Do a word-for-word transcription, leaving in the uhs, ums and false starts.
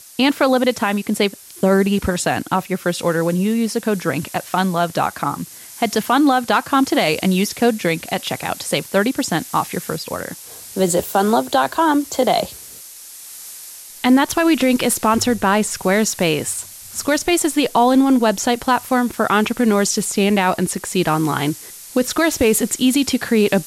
And for a limited time, you can save thirty percent off your first order when you use the code DRINK at funlove dot com. Head to funlove dot com today and use code DRINK at checkout to save thirty percent off your first order. Visit funlove dot com today. And That's Why We Drink is sponsored by Squarespace. Squarespace is the all-in-one website platform for entrepreneurs to stand out and succeed online. With Squarespace, it's easy to create a